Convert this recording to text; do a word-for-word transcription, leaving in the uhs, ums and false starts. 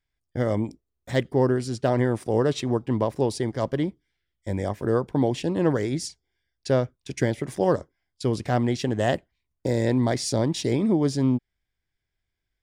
Um, headquarters is down here in Florida. She worked in Buffalo, same company, and they offered her a promotion and a raise to, to transfer to Florida. So it was a combination of that. And my son, Shane, who was in